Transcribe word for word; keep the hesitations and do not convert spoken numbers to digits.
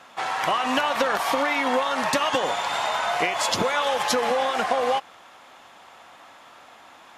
Another three-run double. It's twelve to one Hawaii.